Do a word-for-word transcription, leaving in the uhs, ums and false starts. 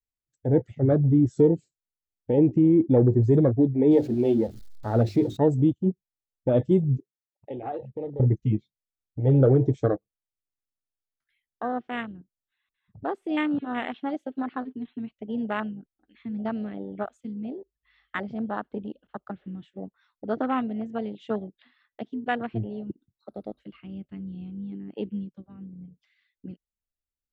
ربح مادي صرف. فانت لو بتبذلي مجهود مية في المية على شيء خاص بيكي، فاكيد العائد هيكون اكبر بكتير من لو انت في شراكه. اه فعلا. بس يعني احنا لسه في مرحلة ان احنا محتاجين بقى ان احنا نجمع رأس المال علشان بقى ابتدي افكر في المشروع. وده طبعا بالنسبة للشغل. اكيد بقى الواحد ليه خططات في الحياة تانية. يعني انا ابني طبعا من